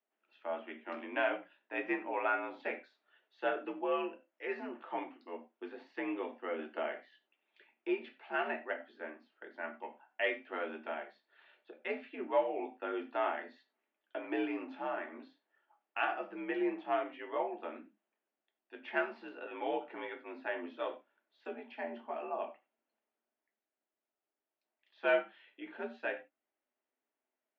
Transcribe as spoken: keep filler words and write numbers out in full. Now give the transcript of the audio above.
as far as we currently know, they didn't all land on six. So the world isn't comparable with a single throw of the dice. Each planet represents, for example, a throw of the dice. So if you roll those dice a million times, out of the million times you roll them, the chances of them all coming up with the same result suddenly change quite a lot. So you could say